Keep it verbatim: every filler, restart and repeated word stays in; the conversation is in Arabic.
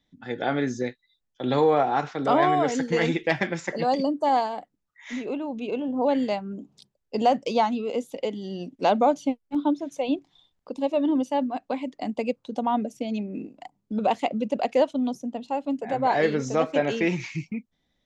هيبقى عامل إزاي؟ فاللي هو عارفة اللي هو اعمل آه نَفْسك ال ميّت، اعمل نَفْسك اللي هو اللي ميّت. أنت بيقولوا بيقولوا اللي هو ال آمم الد يعني الس ال الأربعة وتسعين وخمسة وتسعين كنت خايفة منهم لسبب واحد أنت جِبته طبعًا، بس يعني م بابقى خ بتبقى كده في النُص، أنت مش عارف أنت أب تبع أيوه إيه، أنت بالضبط، داخل أنا إيه. فين؟